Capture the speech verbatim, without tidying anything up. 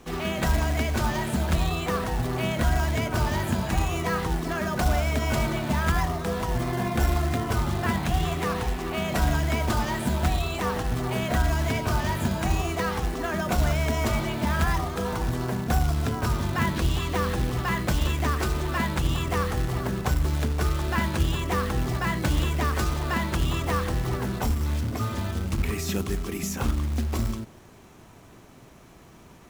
Deprisa.